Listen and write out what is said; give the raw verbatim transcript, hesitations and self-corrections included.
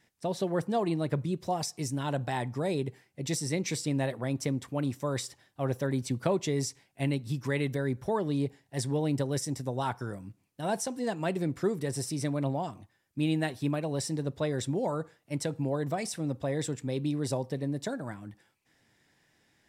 It's also worth noting, like, a B plus is not a bad grade. It just is interesting that it ranked him twenty-first out of thirty-two coaches, and it, he graded very poorly as willing to listen to the locker room. Now, that's something that might have improved as the season went along, meaning that he might have listened to the players more and took more advice from the players, which maybe resulted in the turnaround.